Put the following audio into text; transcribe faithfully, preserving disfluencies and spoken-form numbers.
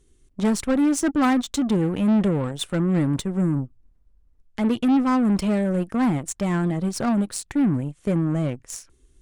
just what he is obliged to do indoors from room to room, and he involuntarily glanced down at his own extremely thin legs.